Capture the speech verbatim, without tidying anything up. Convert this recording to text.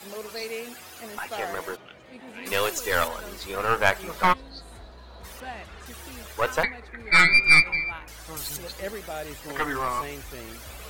motivating and inspiring. I can't remember. I know it's Daryl, and he's the owner of Vacuum Companies. What's that? Everybody's going through the same thing.